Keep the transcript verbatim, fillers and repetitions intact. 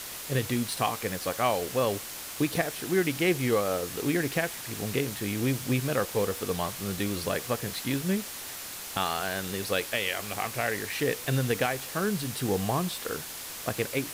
and a dude's talking. It's like, oh, well, we captured, we already gave you, uh, we already captured people and gave them to you. We've, we've met our quota for the month. And the dude was like, fucking excuse me? Uh, and he was like, hey, I'm, I'm tired of your shit. And then the guy turns into a monster, like an eight